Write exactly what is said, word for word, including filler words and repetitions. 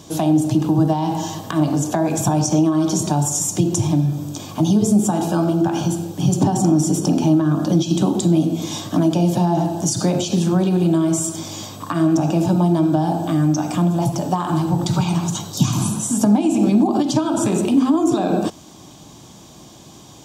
Famous people were there, and it was very exciting, and I just asked to speak to him. And he was inside filming, but his, his personal assistant came out, and she talked to me, and I gave her the script. She was really, really nice, and I gave her my number, and I kind of left it at that, and I walked away, and I was like, yes, this is amazing. I mean, what are the chances in Hounslow?